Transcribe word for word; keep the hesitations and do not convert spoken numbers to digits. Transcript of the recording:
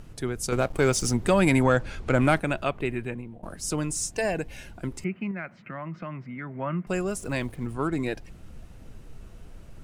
to it, so that playlist isn't going anywhere, but I'm not going to update it anymore. So instead, I'm taking that Strong Songs Year One playlist and I am converting it